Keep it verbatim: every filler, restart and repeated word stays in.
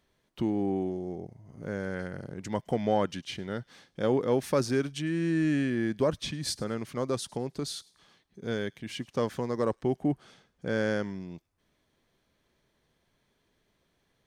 É, de uma commodity, né? É o, é o fazer de, do artista, né? No final das contas, é, que o Chico estava falando agora há pouco, é,